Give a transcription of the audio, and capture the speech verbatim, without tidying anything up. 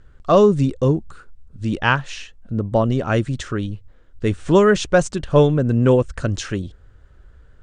Oh, the oak, the ash, and the bonny ivy tree, they flourish best at home in the north country.